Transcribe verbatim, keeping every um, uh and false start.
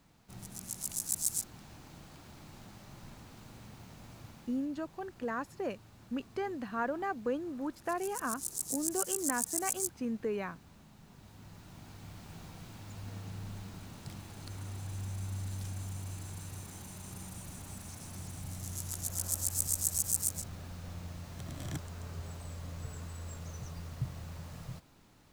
ᱤᱧ ᱡᱚᱠᱷᱚᱱ ᱠᱞᱟᱥ ᱨᱮ ᱢᱤᱫᱴᱟᱝ ᱫᱷᱟᱨᱚᱱᱟ ᱵᱟᱹᱧ ᱵᱩᱡᱷ ᱫᱟᱲᱮᱭᱟᱜᱼᱟ ᱩᱱᱫᱚ ᱤᱧ ᱱᱟᱥᱮᱱᱟᱜ ᱤᱧ ᱪᱤᱱᱛᱟᱹᱭᱟ ᱾